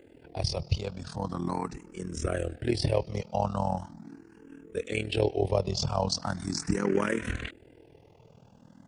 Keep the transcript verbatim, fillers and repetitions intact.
as appear before the Lord in Zion. Please help me honor the angel over this house and his dear wife.